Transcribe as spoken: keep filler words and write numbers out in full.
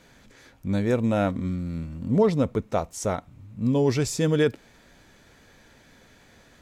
Наверное, можно пытаться, но уже семь лет